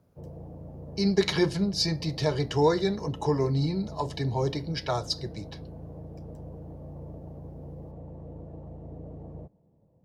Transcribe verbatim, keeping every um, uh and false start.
Inbegriffen sind die Territorien und Kolonien auf dem heutigen Staatsgebiet.